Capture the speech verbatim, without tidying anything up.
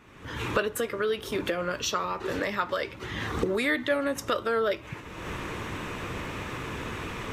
But it's like a really cute donut shop, and they have like weird donuts, but they're like